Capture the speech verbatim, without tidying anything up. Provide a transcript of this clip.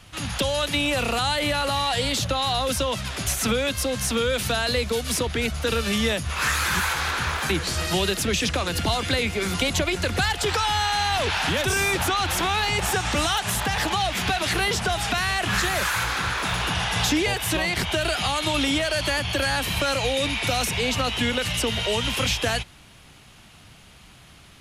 Toni Rajala ist da also zwei zu zwei fällig, umso bitterer hier. Wo dazwischen ist gegangen. Das Powerplay geht schon weiter. Bertschi, Goal! Yes. drei zu zwei, jetzt platzt der Knopf beim Christoph Bertschi. Schiedsrichter annullieren den Treffer und das ist natürlich zum Unverständnis.